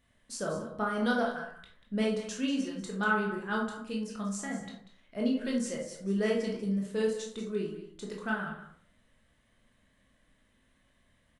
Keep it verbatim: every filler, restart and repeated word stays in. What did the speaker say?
So, by another act, made treason to marry without the king's consent any princess related in the first degree to the crown.